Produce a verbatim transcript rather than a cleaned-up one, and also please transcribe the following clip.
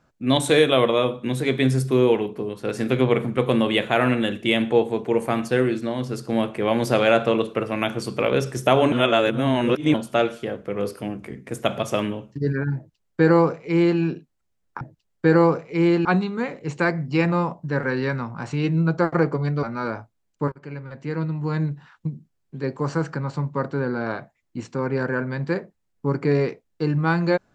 No sé, la verdad, no sé qué piensas tú de Boruto. O sea, siento que, por ejemplo, cuando viajaron en el tiempo fue puro fanservice, ¿no? O sea, es como que vamos a ver a todos los personajes otra vez, que está bonita la de, no, no es ni nostalgia, pero es como que, ¿qué está pasando? Sí, la- Pero el, pero el anime está lleno de relleno, así no te recomiendo nada, porque le metieron un buen de cosas que no son parte de la historia realmente, porque el manga